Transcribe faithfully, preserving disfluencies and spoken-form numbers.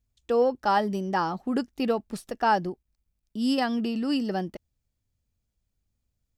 ಎಷ್ಟೋ ಕಾಲ್ದಿಂದ ಹುಡುಕ್ತಿರೋ ಪುಸ್ತಕ ಅದು, ಈ ಅಂಗ್ಡಿಲೂ ಇಲ್ವಂತೆ.